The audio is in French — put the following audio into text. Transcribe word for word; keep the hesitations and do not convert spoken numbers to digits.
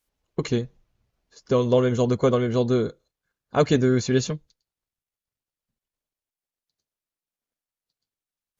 Ok. C'était dans, dans le même genre de quoi? Dans le même genre de... Ah ok, de simulation.